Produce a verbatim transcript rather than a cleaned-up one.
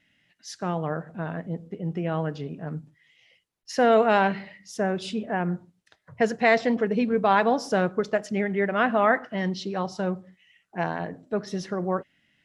scholar uh, in, in theology. Um, so, uh, so she um, has a passion for the Hebrew Bible. So, of course, that's near and dear to my heart. And she also uh, focuses her work